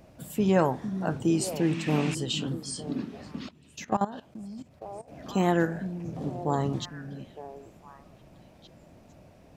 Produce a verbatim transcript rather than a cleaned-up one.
feel of these three transitions: trot, canter, and flying.